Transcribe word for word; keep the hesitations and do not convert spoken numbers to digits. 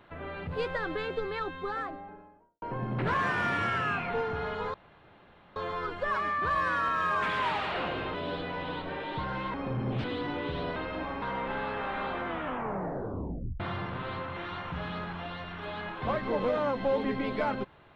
E também do meu pai. Rabusa! Vai correr, vou me vingar.